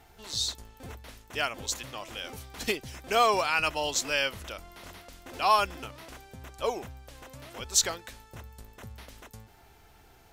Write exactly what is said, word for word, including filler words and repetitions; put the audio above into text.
The animals did not live. No animals lived. None. Oh, avoid the skunk.